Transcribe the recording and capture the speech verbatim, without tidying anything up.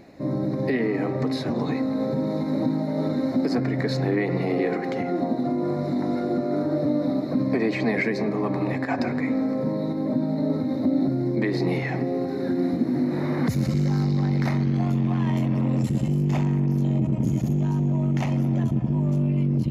Ее поцелуй за прикосновение ее руки. Вечная жизнь была бы мне каторгой. Без нее.